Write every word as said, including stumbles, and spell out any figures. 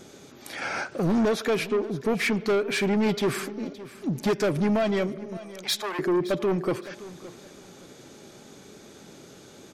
Надо сказать, что, в общем-то, Шереметьев где-то вниманием историков и потомков